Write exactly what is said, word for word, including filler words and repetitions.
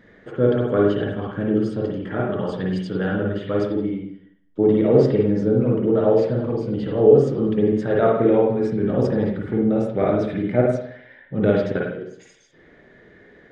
aufgehört habe, weil ich einfach keine Lust hatte, die Karten auswendig zu lernen, damit ich weiß, wo die, wo die Ausgänge sind, und ohne Ausgang kommst du nicht raus, und wenn die Zeit abgelaufen ist und du den Ausgang nicht gefunden hast, war alles für die Katz, und da habe ich gedacht,